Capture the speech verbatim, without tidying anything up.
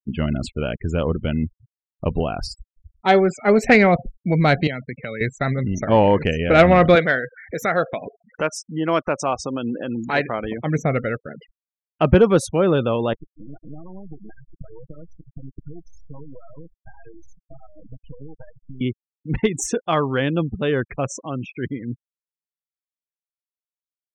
join us for that, because that would have been a blast. I was I was hanging out with my fiance Kelly. It's I'm sorry. Oh, okay, yeah. But I don't want to blame her. It's not her fault. That's you know what? That's awesome, and and I'm proud of you. I'm just not a better friend. A bit of a spoiler though, like not only did Matt play with us, but he played so well as uh, the player that he made our random player cuss on stream.